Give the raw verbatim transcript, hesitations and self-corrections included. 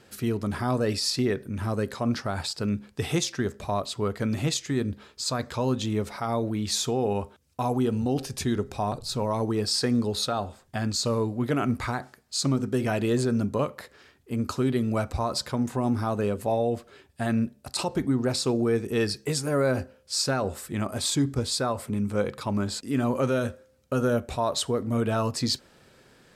field and how they see it and how they contrast, and the history of parts work and the history and psychology of how we saw, are we a multitude of parts or are we a single self? And so we're going to unpack some of the big ideas in the book, including where parts come from, how they evolve. And a topic we wrestle with is, is there a self, you know, a super self in inverted commas, you know, other, other parts work modalities.